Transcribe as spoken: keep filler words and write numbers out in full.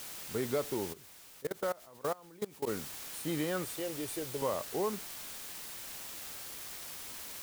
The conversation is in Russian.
боеготовый. Это Авраам Линкольн, си ви эн семьдесят два. Он